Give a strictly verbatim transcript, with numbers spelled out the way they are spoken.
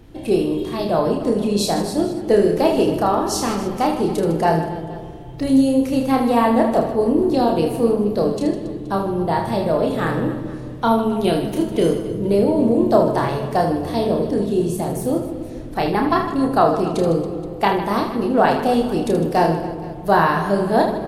Chuyện thay đổi tư duy sản xuất từ cái hiện có sang cái thị trường cần. Tuy nhiên khi tham gia lớp tập huấn do địa phương tổ chức, ông đã thay đổi hẳn. Ông nhận thức được nếu muốn tồn tại cần thay đổi tư duy sản xuất, phải nắm bắt nhu cầu thị trường, canh tác những loại cây thị trường cần, và hơn hết